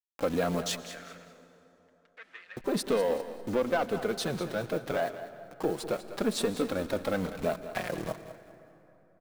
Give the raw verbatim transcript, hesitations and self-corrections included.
parliamoci. Questo Borgato trecentotrentatré costa trecentotrentatremila euro.